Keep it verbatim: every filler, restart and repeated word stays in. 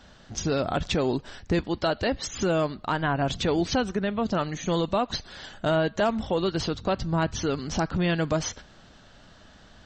არჩეულ დეპუტატებს, ან არ არჩეულსაც გნებავთ, რა მნიშვნელობა აქვს და მხოლოდ ესე ვთქვათ მათ საქმიანობას